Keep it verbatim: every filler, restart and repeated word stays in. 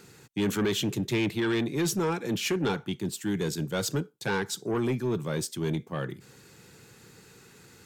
The information contained herein is not and should not be construed as investment, tax, or legal advice to any party.